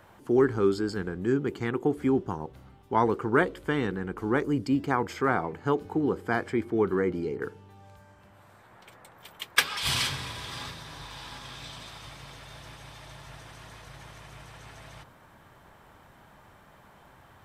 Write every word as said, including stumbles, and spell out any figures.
Ford hoses, and a new mechanical fuel pump, while a correct fan and a correctly decaled shroud help cool a factory Ford radiator.